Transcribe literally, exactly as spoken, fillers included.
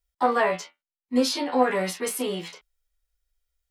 Alert. Mission orders received.